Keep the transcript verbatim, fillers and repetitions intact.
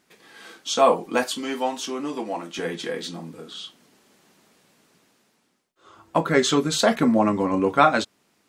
So let's move on to another one of J J's numbers. Okay, so the second one I'm going to look at is